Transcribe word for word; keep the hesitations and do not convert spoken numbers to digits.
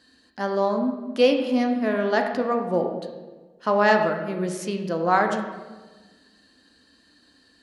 alone gave him her electoral vote. However, he received a large